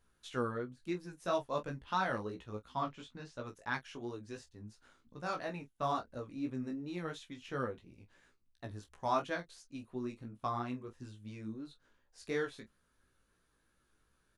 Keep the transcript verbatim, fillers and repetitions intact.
Disturbed gives itself up entirely to the consciousness of its actual existence without any thought of even the nearest futurity, and his projects, equally confined with his views, scarce